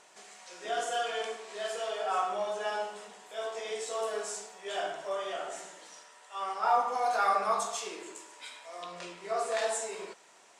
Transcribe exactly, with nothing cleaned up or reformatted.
这第二三位，第二三位啊，more than fifty thousand yuan per year. Um, our products are not cheap. Um, because I think